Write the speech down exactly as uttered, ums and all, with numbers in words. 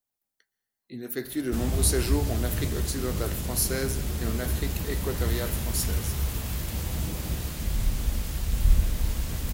Il effectue de nombreux séjours en Afrique occidentale française et en Afrique équatoriale française.